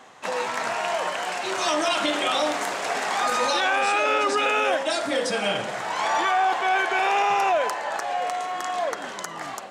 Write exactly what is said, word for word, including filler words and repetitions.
Keep on rocking, y'all. There's a lot of shows getting warmed up here tonight.